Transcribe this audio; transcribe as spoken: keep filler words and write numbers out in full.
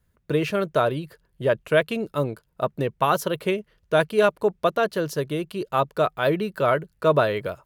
प्रेषण तारीख या ट्रैकिंग अंक अपने पास रखें ताकि आपको पता चल सके कि आपका आई डी कार्ड कब आएगा।